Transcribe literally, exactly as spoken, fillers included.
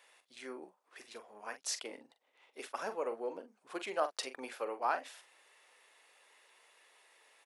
You, with your white skin, if I were a woman, would you not take me for a wife?